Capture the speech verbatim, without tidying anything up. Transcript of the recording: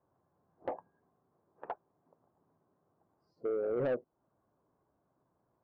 So we have